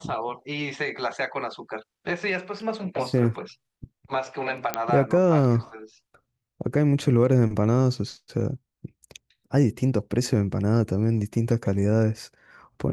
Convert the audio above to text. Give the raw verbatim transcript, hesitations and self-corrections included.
sabor y se glasea con azúcar. Ese ya es pues más un Sí. postre, pues, más que una Y empanada normal que acá, ustedes. acá hay muchos lugares de empanadas, o sea, hay distintos precios de empanada también, distintas calidades. Por